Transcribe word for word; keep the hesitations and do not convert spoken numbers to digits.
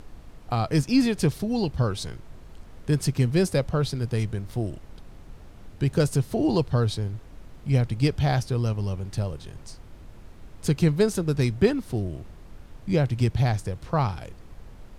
Uh, it's easier to fool a person than to convince that person that they've been fooled. Because to fool a person, you have to get past their level of intelligence. To convince them that they've been fooled, you have to get past their pride.